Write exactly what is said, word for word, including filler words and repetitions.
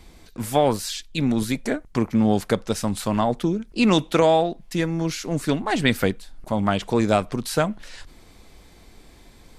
vozes e música, porque não houve captação de som na altura. E no Troll temos um filme mais bem feito, com mais qualidade de produção.